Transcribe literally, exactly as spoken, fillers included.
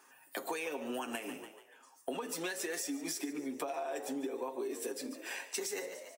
Equire one nine. Omo timi ase ase whiskey ni bi pa timi de akwa ko estate. Che se